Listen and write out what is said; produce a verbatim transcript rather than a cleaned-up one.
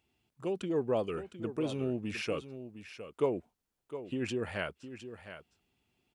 Go to your brother. To the your prisoner brother. will be the shot. Will be shot. Go. Go. Here's your hat. Here's your hat.